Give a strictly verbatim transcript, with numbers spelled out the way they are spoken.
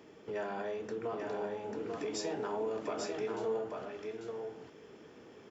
Yeah, I do not yeah, know. I do not they say an hour, but I didn't know. But I didn't know.